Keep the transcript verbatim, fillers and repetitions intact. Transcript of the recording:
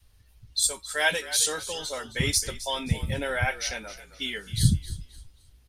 Socratic circles are based upon the interaction of peers.